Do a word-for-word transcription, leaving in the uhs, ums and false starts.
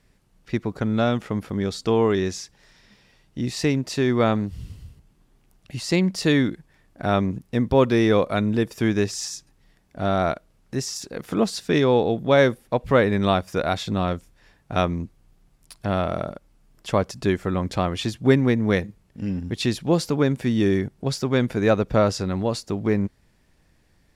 people can learn from from your story is you seem to um, you seem to um, embody or and live through this uh, this philosophy or, or way of operating in life that Ash and I have um, uh, tried to do for a long time, which is win-win-win. Mm. Which is, what's the win for you? What's the win for the other person? And what's the win